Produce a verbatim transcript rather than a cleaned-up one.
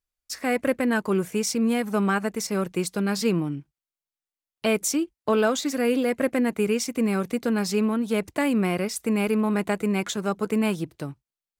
Πάσχα έπρεπε να ακολουθήσει μια εβδομάδα της εορτής των Αζίμων. Έτσι, ο λαός Ισραήλ έπρεπε να τηρήσει την εορτή των Αζίμων για επτά ημέρες στην έρημο μετά την έξοδο από την Αίγυπτο.